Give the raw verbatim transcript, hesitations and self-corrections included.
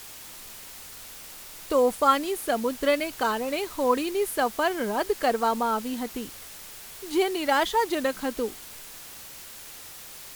તોફાની સમુદ્રને કારણે હોડીની સફર રદ કરવામાં આવી હતી, જે નિરાશાજનક હતું.